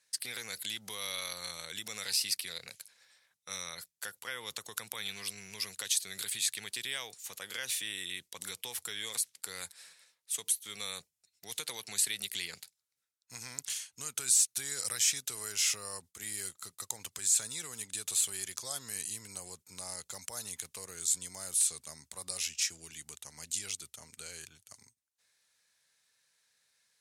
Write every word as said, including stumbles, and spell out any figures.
рынок, либо, либо на российский рынок. Как правило, такой компании нужен, нужен качественный графический материал, фотографии, подготовка, верстка. Собственно, вот это вот мой средний клиент. Угу. Ну, то есть ты рассчитываешь при каком-то позиционировании, где-то своей рекламе именно вот на компании, которые занимаются там продажей чего-либо, там одежды, там, да, или там...